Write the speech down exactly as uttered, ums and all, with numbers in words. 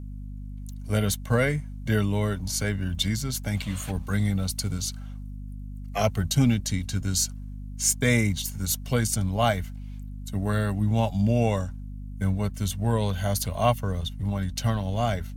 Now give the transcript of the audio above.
Let us pray. Dear Lord and Savior Jesus, thank you for bringing us to this opportunity, to this stage, to this place in life, to where we want more than what this world has to offer us. We want eternal life.